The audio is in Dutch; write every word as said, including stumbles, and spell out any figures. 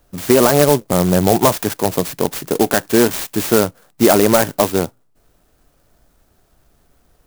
veel langer ook uh, met mondmaskers constant zitten opzitten. Ook acteurs, dus uh, die alleen maar als de